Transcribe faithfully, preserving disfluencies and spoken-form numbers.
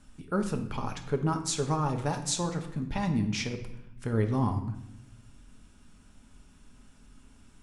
The earthen pot could not survive that sort of companionship very long.